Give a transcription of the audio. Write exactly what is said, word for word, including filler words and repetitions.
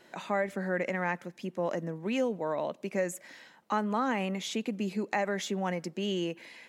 hard for her to interact with people in the real world, because online she could be whoever she wanted to be.